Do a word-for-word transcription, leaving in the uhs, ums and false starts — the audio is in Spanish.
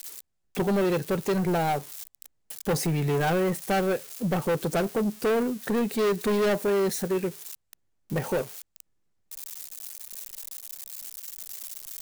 tú como director tienes la posibilidad de estar bajo total control, creo que tu idea puede salir mejor.